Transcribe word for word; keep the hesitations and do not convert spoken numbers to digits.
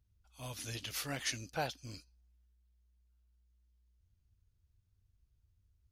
of the diffraction pattern.